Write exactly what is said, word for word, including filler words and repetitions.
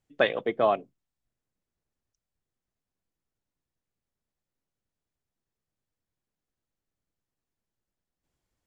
เตะออกไปก่อน